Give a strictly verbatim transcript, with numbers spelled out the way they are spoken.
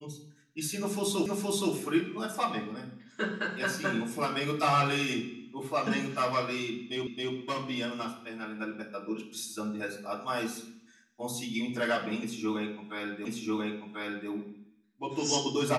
E se não for, so, não for sofrido, não é Flamengo, né? E assim, o Flamengo tava ali, o Flamengo tava ali meio, meio bambiando nas pernas ali da Libertadores, precisando de resultado, mas conseguiu entregar bem nesse jogo aí contra a L D U. Esse jogo aí contra a L D U. Botou logo dois a